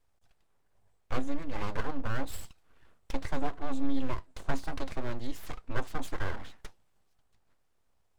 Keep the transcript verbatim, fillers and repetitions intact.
Avenue de la Grande Brosse, quatre-vingt-onze mille trois cent quatre-vingt-dix Morsan-sur-Orge.